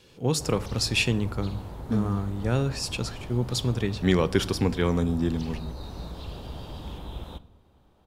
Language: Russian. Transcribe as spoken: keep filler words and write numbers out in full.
Остров просвященника. Mm-hmm. а, я сейчас хочу его посмотреть. Мила, а ты что смотрела на неделе, может быть?